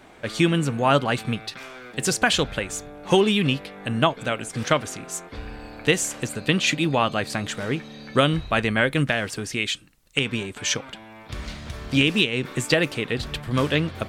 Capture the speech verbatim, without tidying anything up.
where humans and wildlife meet. It's a special place, wholly unique and not without its controversies. This is the Vince Schutte Wildlife Sanctuary, run by the American Bear Association, A B A for short. The A B A is dedicated to promoting a